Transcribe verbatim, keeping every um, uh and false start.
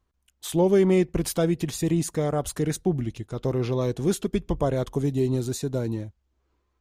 Слово имеет представитель Сирийской Арабской Республики, который желает выступить по порядку ведения заседания.